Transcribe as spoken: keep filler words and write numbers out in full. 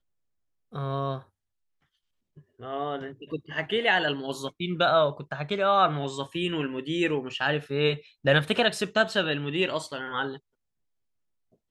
اه. اه، ده انت كنت حكي لي على الموظفين بقى، وكنت حكي لي اه على الموظفين والمدير ومش عارف ايه، ده انا افتكرك سبتها بسبب المدير اصلا يا معلم.